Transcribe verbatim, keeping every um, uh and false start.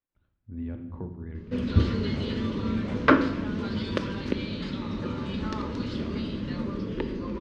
The unincorporated community